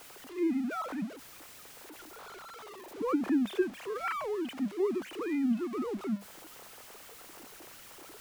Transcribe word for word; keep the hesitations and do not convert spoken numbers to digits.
One can sit for hours before the flames of an open